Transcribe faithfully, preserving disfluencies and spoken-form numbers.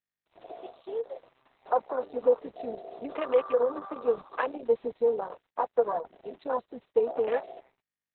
Of course, you get to choose. You can make your own decision. I mean, this is your life. After all, you chose to stay there.